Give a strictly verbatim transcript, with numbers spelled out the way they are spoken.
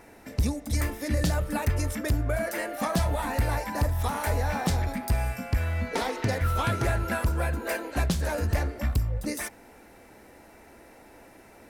You can feel the love like it's been burning for a while, like that fire. Like that fire, now run and tell them this.